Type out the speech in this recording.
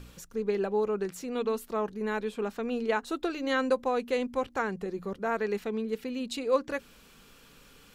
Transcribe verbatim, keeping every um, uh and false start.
Scrive il lavoro del Sinodo straordinario sulla famiglia, sottolineando poi che è importante ricordare le famiglie felici, oltre